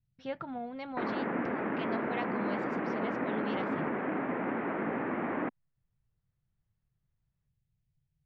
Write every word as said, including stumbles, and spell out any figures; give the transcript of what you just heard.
Quiero como un emoji tú que no fuera como esas opciones, ¿cuál hubiera sido?